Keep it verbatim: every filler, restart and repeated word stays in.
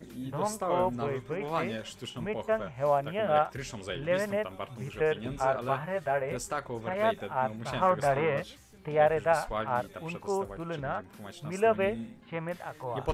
I dostałem na wypróbowanie sztuczną pochwę, taką elektryczną, zajebistą, tam warto dużo pieniędzy, ale to jest tak overrated, no musiałem tego spróbować. Jak już wysłali i ta przetestować, żeby wypróbować na stronie.